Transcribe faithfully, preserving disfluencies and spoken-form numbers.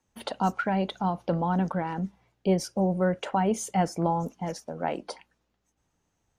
left upright of the monogram is over twice as long as the right.